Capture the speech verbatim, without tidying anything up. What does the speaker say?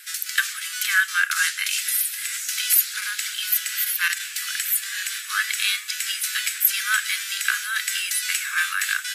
I'm putting down my eye base. This product is fabulous. One end is a concealer and the other is a highlighter.